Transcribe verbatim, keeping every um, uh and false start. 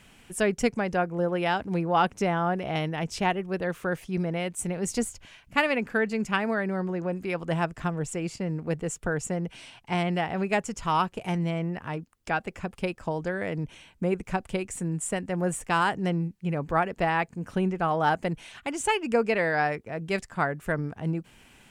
So I took my dog Lily out and we walked down and I chatted with her for a few minutes. And it was just kind of an encouraging time where I normally wouldn't be able to have a conversation with this person. And uh, and we got to talk. And then I got the cupcake holder and made the cupcakes and sent them with Scott, and then, you know, brought it back and cleaned it all up. And I decided to go get her a, a gift card from a new